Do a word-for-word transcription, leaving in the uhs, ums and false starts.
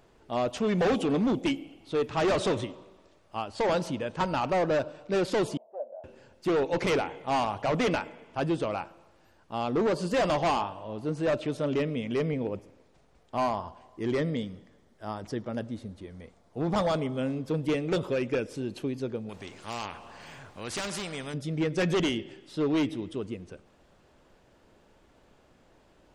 啊，出于某种的目的，所以他要受洗，啊，受完洗了，他拿到了那个受洗证，就 OK 了啊，搞定了，他就走了。啊，如果是这样的话，我真是要求神怜悯，怜悯我，啊，也怜悯啊这帮的弟兄姐妹。我不盼望你们中间任何一个是出于这个目的啊，我相信你们今天在这里是为主做见证。